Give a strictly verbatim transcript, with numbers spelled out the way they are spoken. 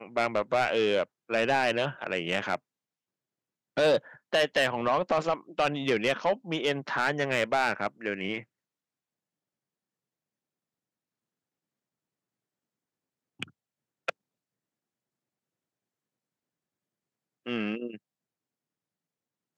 บางแบบว่าเออรายได้เนอะอะไรอย่างเงี้ยครับเออแต่แต่ของน้องตอนตอนเดี๋ยวนี้เขามีเอนทรานยังไงบ้างครับเดี๋ยวนี้อืม